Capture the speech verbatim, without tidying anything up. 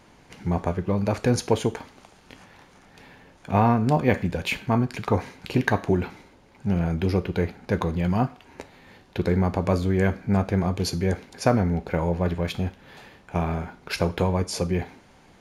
Mapa wygląda w ten sposób. A no jak widać, mamy tylko kilka pól. Dużo tutaj tego nie ma. Tutaj mapa bazuje na tym, aby sobie samemu kreować właśnie, kształtować sobie